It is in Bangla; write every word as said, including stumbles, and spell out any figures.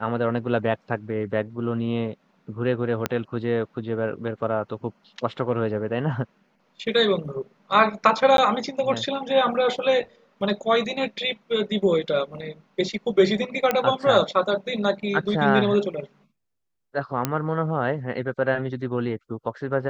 আমাদের অনেকগুলা ব্যাগ থাকবে, এই ব্যাগগুলো নিয়ে ঘুরে ঘুরে হোটেল খুঁজে খুঁজে বের বের করা তো খুব কষ্টকর হয়ে যাবে, তাই না? সেটাই বন্ধু। আর তাছাড়া আমি চিন্তা হ্যাঁ। করছিলাম যে আমরা আসলে মানে কয়দিনের ট্রিপ দিব এটা, মানে বেশি, খুব বেশি দিন কি কাটাবো আচ্ছা আমরা, সাত আট দিন নাকি দুই আচ্ছা তিন দিনের মধ্যে চলে আসবো? দেখো আমার মনে হয়, হ্যাঁ, এই ব্যাপারে আমি যদি বলি একটু, কক্সবাজার